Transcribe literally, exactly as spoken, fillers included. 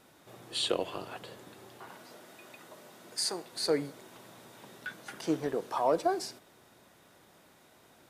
So hot. So, so you came here to apologize?